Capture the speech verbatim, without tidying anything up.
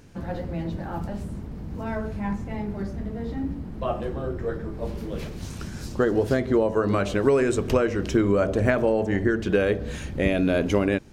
Project Management Office. Laura Kaska, Enforcement Division. Bob Nimmer, Director of Public Relations. Great. Well, thank you all very much. And it really is a pleasure to, uh, to have all of you here today and uh, join in.